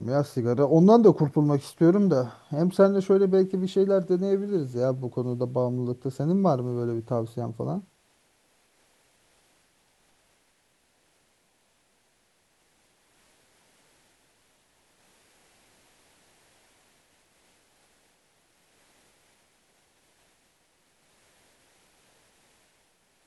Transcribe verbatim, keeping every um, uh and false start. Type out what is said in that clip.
Beyaz sigara. Ondan da kurtulmak istiyorum da. Hem senle şöyle belki bir şeyler deneyebiliriz ya bu konuda bağımlılıkta. Senin var mı böyle bir tavsiyen falan?